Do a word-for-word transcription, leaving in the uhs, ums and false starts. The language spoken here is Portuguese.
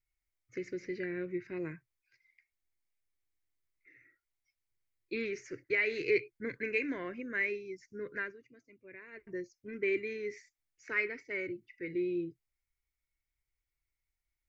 Não sei se você já ouviu falar. Isso. E aí, e- nu- ninguém morre, mas no- nas últimas temporadas, um deles sai da série. Tipo, ele